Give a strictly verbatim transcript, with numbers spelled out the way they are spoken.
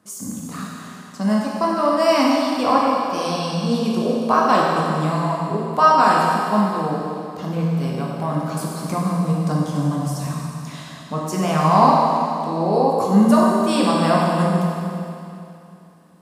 있습니다. 저는 태권도는 혜일이 어릴 때, 혜일이도 오빠가 있거든요. 오빠가 이제 태권도 다닐 때 몇 번 가서 구경하고 있던 기억만 있어요. 멋지네요. 또 검정띠 맞나요? 검은